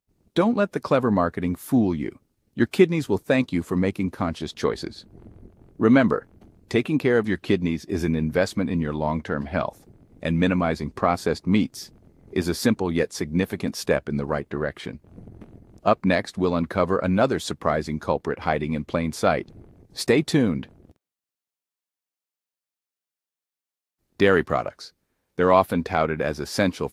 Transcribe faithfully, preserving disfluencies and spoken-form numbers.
Don't let the clever marketing fool you. Your kidneys will thank you for making conscious choices. Remember, taking care of your kidneys is an investment in your long-term health, and minimizing processed meats is a simple yet significant step in the right direction. Up next, we'll uncover another surprising culprit hiding in plain sight. Stay tuned. Dairy products. They're often touted as essential